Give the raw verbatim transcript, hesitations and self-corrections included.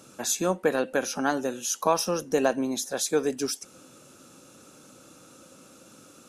Formació per al personal dels cossos de l'Administració de Justícia.